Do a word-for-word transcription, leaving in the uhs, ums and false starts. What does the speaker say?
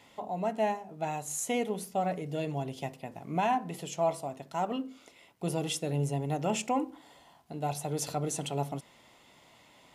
آمده و سه روستا را ادعای مالکیت کرده. من بیست و چهار ساعت قبل گزارش در این زمینه داشتم در سرویس خبری سنترال افغانستان.